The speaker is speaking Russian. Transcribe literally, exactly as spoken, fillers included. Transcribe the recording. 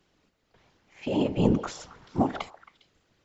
феи винкс мультфильм